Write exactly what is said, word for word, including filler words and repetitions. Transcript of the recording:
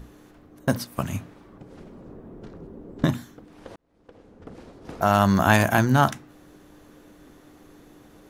That's funny. um, I, I'm not...